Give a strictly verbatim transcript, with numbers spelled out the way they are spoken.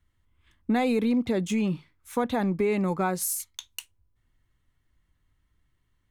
Nai rimta jui fotan be nogas.